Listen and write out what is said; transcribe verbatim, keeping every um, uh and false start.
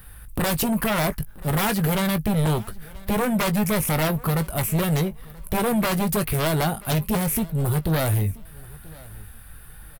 प्राचीन काळात राजघराण्यातील लोक तिरंदाजीचा सराव करत असल्याने तिरंदाजीच्या खेळाला ऐतिहासिक महत्त्व आहे.